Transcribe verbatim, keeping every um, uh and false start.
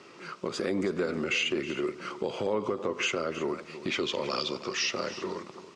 az engedelmességről, a hallgatagságról és az alázatosságról.